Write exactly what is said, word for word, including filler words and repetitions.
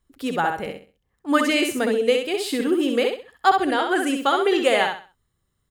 کی بات ہے، مجھے اس مہینے کے شروع ہی میں اپنا وظیفہ مل گیا۔